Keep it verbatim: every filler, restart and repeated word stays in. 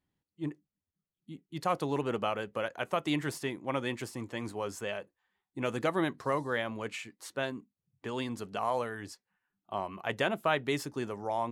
you, you you talked a little bit about it, but I, I thought the interesting one of the interesting things was that, you know, the government program, which spent billions of dollars, um, identified basically the wrong